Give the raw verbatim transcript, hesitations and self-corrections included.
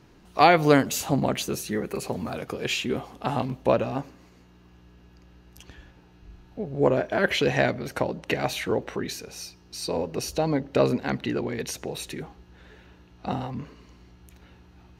I've learned so much this year with this whole medical issue. Um, but uh, what I actually have is called gastroparesis. So the stomach doesn't empty the way it's supposed to. Um,